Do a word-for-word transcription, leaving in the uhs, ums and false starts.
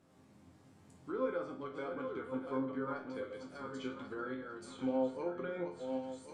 Really doesn't look that much different from a burette tip. It's just a very small opening.